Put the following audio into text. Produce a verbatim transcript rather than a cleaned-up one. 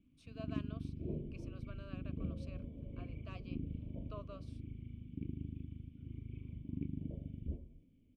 ciudadanos que se nos van a dar a conocer a detalle todos